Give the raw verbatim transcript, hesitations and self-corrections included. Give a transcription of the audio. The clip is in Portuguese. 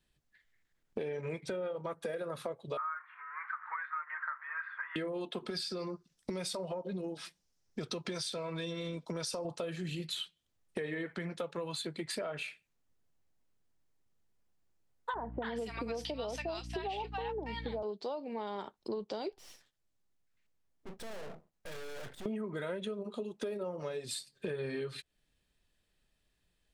É muita matéria na faculdade, muita coisa na minha cabeça, e eu tô precisando começar um hobby novo. Eu tô pensando em começar a lutar jiu-jitsu. E aí eu ia perguntar pra você o que que você acha. Ah, se é uma Ah, se é coisa que uma coisa que você você gosta, eu acho que gosta, acho vale que a vale a pena. Você já pena. lutou alguma luta antes? Então, é, aqui em Rio Grande eu nunca lutei não, mas é, eu